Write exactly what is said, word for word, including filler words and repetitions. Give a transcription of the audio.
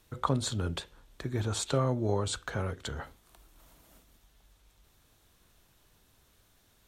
a consonant to get a Star Wars character.